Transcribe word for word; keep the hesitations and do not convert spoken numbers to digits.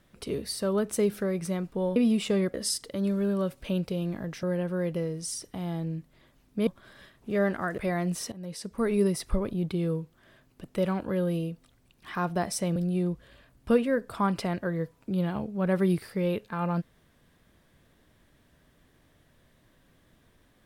too. So let's say, for example, maybe you show your artist and you really love painting or whatever it is, and maybe you're an artist, parents, and they support you, they support what you do, but they don't really have that same. When you put your content or your, you know, whatever you create out on